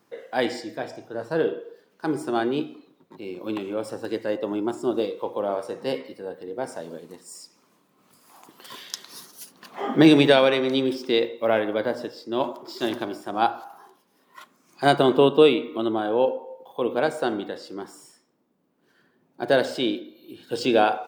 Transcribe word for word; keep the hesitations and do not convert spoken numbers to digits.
愛し生かしてくださる神様にお祈りを捧げたいと思いますので、心合わせていただければ幸いです。恵みと憐れみに満ちておられる私たちの父なる神様、あなたの尊いお名前を心から賛美いたします。新しい年が